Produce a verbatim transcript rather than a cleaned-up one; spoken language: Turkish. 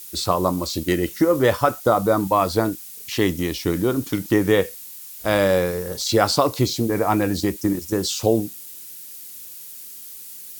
sağlanması gerekiyor ve hatta ben bazen şey diye söylüyorum, Türkiye'de e, siyasal kesimleri analiz ettiğinizde sol